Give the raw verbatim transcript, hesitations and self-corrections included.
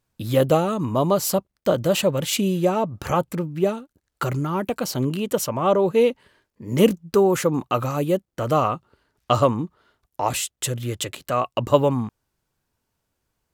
यदा मम सप्तदश वर्षीया भ्रातृव्या कर्नाटकसङ्गीतसमारोहे निर्दोषम् अगायत् तदा अहम् आश्चर्यचकिता अभवम्।